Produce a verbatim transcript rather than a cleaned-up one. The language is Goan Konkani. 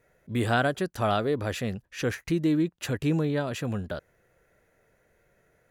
बिहाराचे थळावे भाशेंत षष्ठी देवीक छठी मैया अशें म्हण्टात.